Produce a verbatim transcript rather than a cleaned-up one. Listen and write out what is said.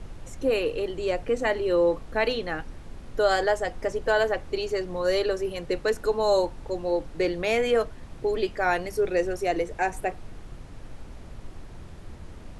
Es que el día que salió Karina, todas las, ac- casi todas las actrices, modelos y gente pues como, como del medio publicaban en sus redes sociales hasta